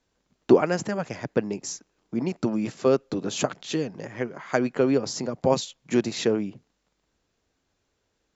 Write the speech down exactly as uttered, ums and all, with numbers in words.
To understand what can happen next, we need to refer to the structure and hierarchy of Singapore's judiciary.